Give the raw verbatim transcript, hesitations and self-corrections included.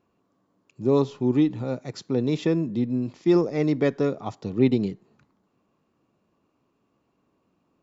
those who read her explanation didn't feel any better after reading it